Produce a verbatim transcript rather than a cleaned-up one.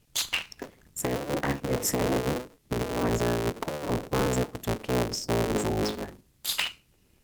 Sehemu ya kwanza kutokea visiwa Zanzibar